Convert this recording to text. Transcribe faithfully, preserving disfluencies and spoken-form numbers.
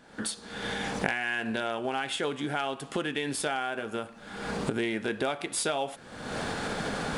And uh, when I showed you how to put it inside of the the, the duck itself,